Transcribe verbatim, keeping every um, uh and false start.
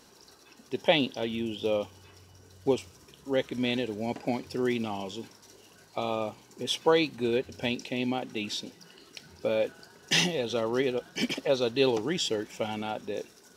the paint, I use uh, what's recommended, a one point three nozzle. Uh, it sprayed good. The paint came out decent, but as I read, as I did a little research, found out that